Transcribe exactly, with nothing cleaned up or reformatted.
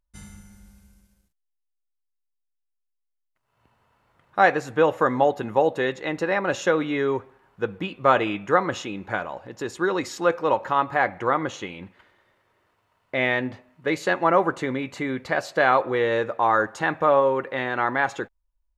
Hi, this is Bill from Molten Voltage, and today I'm going to show you the Beat Buddy drum machine pedal. It's this really slick little compact drum machine, and they sent one over to me to test out with our tempoed and our master